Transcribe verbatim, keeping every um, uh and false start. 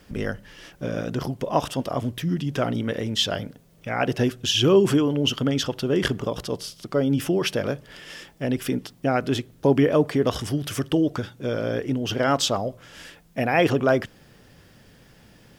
Meer uh, de groepen acht van het avontuur die het daar niet mee eens zijn. Ja, dit heeft zoveel in onze gemeenschap teweeggebracht. Dat, dat kan je niet voorstellen. En ik vind, ja, dus ik probeer elke keer dat gevoel te vertolken uh, in onze raadzaal. En eigenlijk lijkt